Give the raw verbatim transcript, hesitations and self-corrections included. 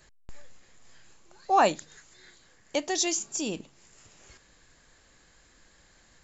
ой это же стиль